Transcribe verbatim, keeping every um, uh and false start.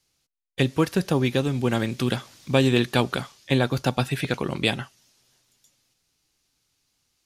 El puerto está ubicado en Buenaventura, Valle del Cauca, en la costa pacífica colombiana.